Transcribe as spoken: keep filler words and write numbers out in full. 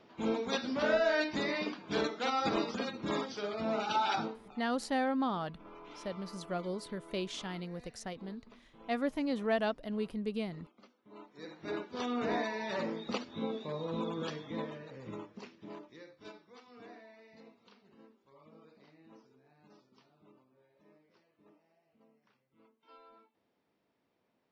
with making the guns and butcher. Now, Sarah Maud, said Missus Ruggles, her face shining with excitement, everything is read up and we can begin.